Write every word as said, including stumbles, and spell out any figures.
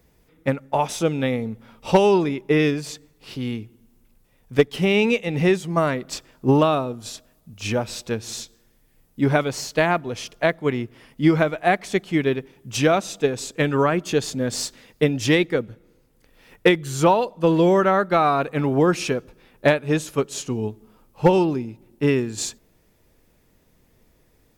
and awesome name. Holy is He. The King in His might loves justice. You have established equity. You have executed justice and righteousness in Jacob. Exalt the Lord our God and worship at His footstool. Holy is